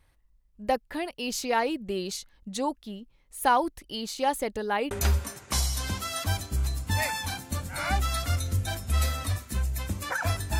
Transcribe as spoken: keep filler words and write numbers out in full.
ਦੱਖਣ ਏਸ਼ਿਆਈ ਦੇਸ਼ ਜੋ ਕਿ ਸਾਊਥ ਏਸ਼ਿਆ ਸੈਟੇਲਾਈਟ